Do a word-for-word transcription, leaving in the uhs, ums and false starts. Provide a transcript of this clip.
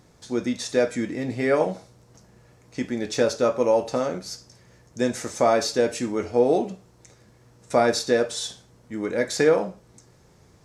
With each step you'd inhale, keeping the chest up at all times. Then for five steps you would hold. Five steps you would exhale.